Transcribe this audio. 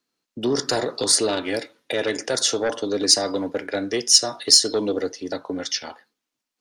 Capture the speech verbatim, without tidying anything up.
Durtar-Oslager era il terzo porto dell'esagono per grandezza e secondo per attività commerciale.